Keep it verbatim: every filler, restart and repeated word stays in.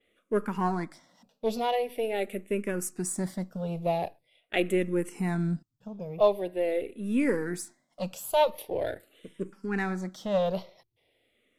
workaholic. There's not anything I could think of specifically that I did with him Pillberry. over the years, except for when I was a kid.